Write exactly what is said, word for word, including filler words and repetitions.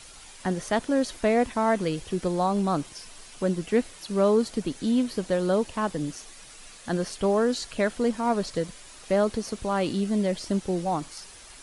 and the settlers fared hardly through the long months when the drifts rose to the eaves of their low cabins, and the stores, carefully harvested, failed to supply even their simple wants.